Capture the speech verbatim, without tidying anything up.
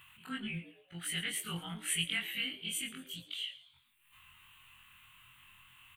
connu pour ses restaurants, ses cafés et ses boutiques.